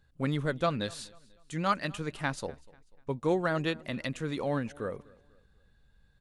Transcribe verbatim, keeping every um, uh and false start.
When you have done this, do not enter the castle, but go round it and enter the orange grove.